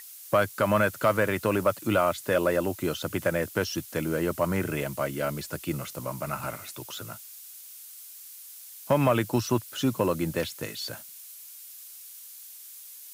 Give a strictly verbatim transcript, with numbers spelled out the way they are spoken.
Vaikka monet kaverit olivat yläasteella ja lukiossa pitäneet pössyttelyä jopa mirrien paijaamista kiinnostavampana harrastuksena. Homma oli kussut psykologin testeissä.